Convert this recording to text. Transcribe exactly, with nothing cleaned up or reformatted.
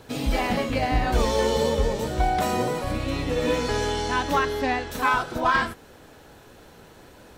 Yeah, yeah, oh, oh, fille, car toi seul, car toi seul.